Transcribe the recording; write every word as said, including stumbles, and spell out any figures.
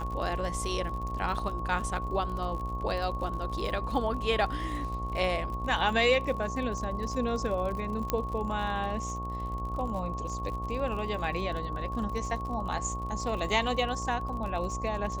poder decir, trabajo en casa cuando puedo, cuando quiero, como quiero. Eh, no, a medida que pasen los años uno se va volviendo un poco más como introspectivo, no lo llamaría, lo llamaría que uno que está como más a solas, ya no, ya no está como en la búsqueda de la,